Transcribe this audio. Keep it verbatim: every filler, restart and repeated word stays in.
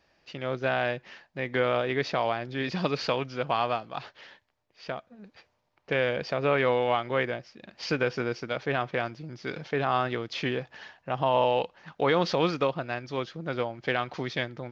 停留在那个一个小玩具叫做手指滑板吧。小，对，小时候有玩过一段时间。是的，是的，是的，非常非常精致，非常有趣。然后我用手指都很难做出那种非常酷炫的动